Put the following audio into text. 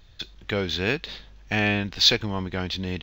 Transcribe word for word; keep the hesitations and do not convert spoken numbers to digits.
goes it, and the second one we're going to need